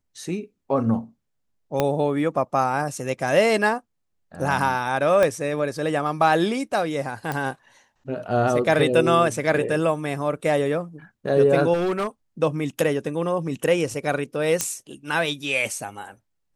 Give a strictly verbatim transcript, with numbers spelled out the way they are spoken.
¿Sí o no? Obvio, papá, ese de cadena. Ah, Claro, ese, por eso le llaman balita vieja. ah, Ese ok. carrito no, ese carrito es eh, lo mejor que hay, yo. ya, Yo tengo ya. uno dos mil tres, yo tengo uno dos mil tres y ese carrito es una belleza, man.